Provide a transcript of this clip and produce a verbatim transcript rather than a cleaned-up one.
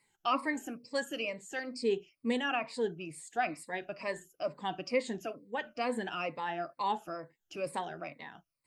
offering simplicity and certainty may not actually be strengths, right? Because of competition. So what does an iBuyer offer to a seller right now?